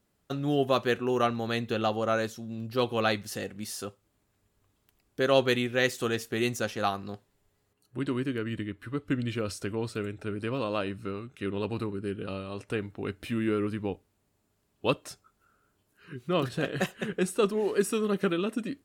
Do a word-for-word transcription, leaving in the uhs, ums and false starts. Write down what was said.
nuova per loro al momento è lavorare su un gioco live service. Però per il resto l'esperienza ce l'hanno. Voi dovete capire che più Peppe mi diceva queste cose mentre vedeva la live, che io non la potevo vedere al tempo, e più io ero tipo what? No, cioè è, stato, è stata una carrellata di